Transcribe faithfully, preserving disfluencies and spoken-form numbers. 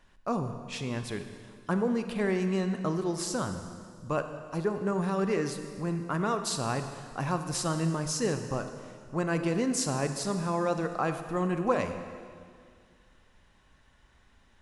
"Oh," she answered, "I'm only carrying in a little sun, but I don't know how it is. When I'm outside, I have the sun in my sieve, but when I get inside, somehow or other, I've thrown it away."